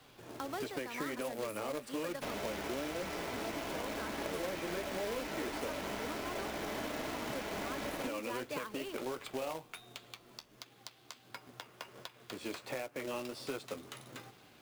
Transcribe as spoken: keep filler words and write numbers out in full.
Just make sure you don't run out of fluid while you're doing this. Otherwise you make more work for yourself. Now another technique that works well is just tapping on the system.